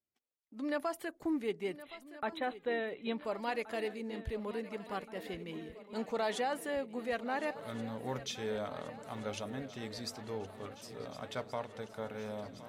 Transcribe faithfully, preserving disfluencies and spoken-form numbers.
Dumneavoastră cum vedeți această informare care vine în primul rând din partea femeii? Încurajează guvernarea? În orice angajamente există două părți. Acea parte care